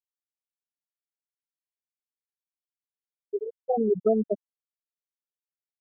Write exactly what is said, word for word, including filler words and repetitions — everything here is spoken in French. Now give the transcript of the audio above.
Une bonne